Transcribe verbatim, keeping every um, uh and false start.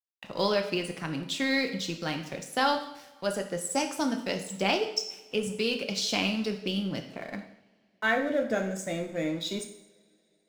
All her fears are coming true and she blames herself. Was it the sex on the first date? Is Big ashamed of being with her? I would have done the same thing. She's